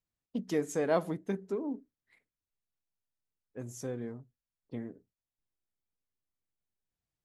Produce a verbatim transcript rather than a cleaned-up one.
¿Y quién será? ¿Fuiste tú? En serio. ¿Quién?